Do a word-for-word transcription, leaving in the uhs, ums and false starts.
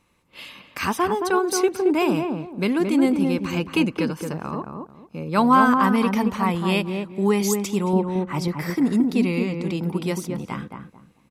가사는 좀 슬픈데 멜로디는 되게 밝게 느껴졌어요. 영화 아메리칸 파이의 오에스티로 아주 큰 인기를 누린 곡이었습니다.